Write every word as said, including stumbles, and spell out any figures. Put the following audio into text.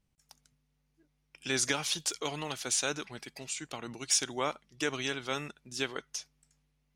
Les sgraffites ornant la façade ont été conçus par le bruxellois Gabriel van Dievoet.